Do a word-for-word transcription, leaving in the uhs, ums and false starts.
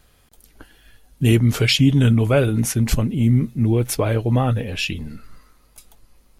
Neben verschiedenen Novellen sind von ihm nur zwei Romane erschienen.